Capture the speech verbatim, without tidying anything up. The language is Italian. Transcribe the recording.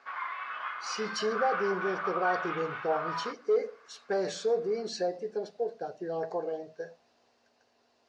Si ciba di invertebrati bentonici e, spesso, di insetti trasportati dalla corrente.